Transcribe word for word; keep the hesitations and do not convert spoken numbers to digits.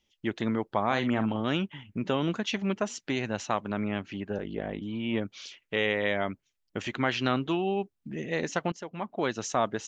E eu tenho meu pai, minha mãe, então eu nunca tive muitas perdas, sabe, na minha vida. E aí, é, eu fico imaginando, é, se acontecer alguma coisa, sabe?